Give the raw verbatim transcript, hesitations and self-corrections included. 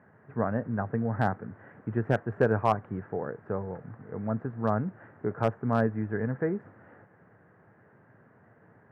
run it and nothing will happen. You just have to set a hotkey for it. So once it's run, you customize user interface.